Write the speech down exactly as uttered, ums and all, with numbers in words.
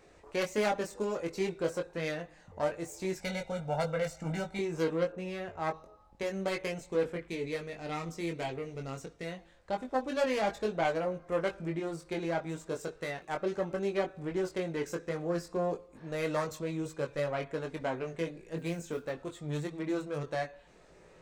कैसे आप इसको अचीव कर सकते हैं। और इस चीज के लिए कोई बहुत बड़े स्टूडियो की जरूरत नहीं है, आप ten by ten square feet के एरिया में आराम से ये बैकग्राउंड बना सकते हैं। काफी पॉपुलर है आजकल बैकग्राउंड, प्रोडक्ट वीडियोस के लिए आप यूज कर सकते हैं। एप्पल कंपनी के आप वीडियोस कहीं देख सकते हैं, वो इसको नए लॉन्च में यूज करते हैं, व्हाइट कलर के बैकग्राउंड के अगेंस्ट होता है, कुछ म्यूजिक वीडियोस में होता है।